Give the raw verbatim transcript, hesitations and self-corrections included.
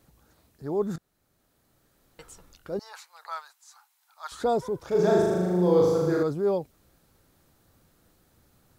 И вот конечно, нравится. А сейчас вот хозяйство немного себе развел.